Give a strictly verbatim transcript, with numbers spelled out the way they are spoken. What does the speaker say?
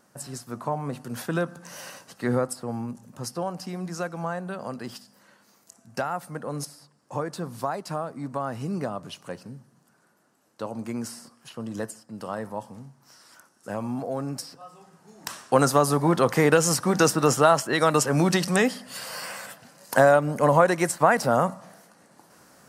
Herzliches Willkommen, ich bin Philipp, ich gehöre zum Pastorenteam dieser Gemeinde und ich darf mit uns heute weiter über Hingabe sprechen. Darum ging es schon die letzten drei Wochen. Ähm, und, und es war so gut, okay, das ist gut, dass du das sagst, Egon, das ermutigt mich. Ähm, und heute geht es weiter